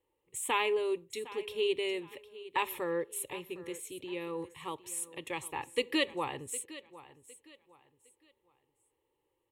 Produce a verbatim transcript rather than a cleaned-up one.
siloed, duplicative efforts, I think the C D O helps address that. The good ones.